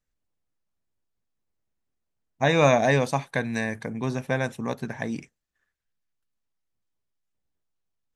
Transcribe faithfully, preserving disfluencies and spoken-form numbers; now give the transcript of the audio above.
ايوه ايوه صح، كان كان جوزها فعلا في الوقت ده حقيقي.